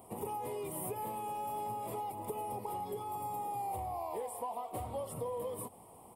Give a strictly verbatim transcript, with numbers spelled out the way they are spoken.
Traição é Tom Maior. Esse forró tá gostoso.